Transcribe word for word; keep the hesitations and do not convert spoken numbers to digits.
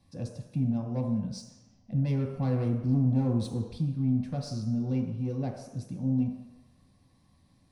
as to female loveliness, and may require a blue nose or pea-green tresses in the lady he elects as the only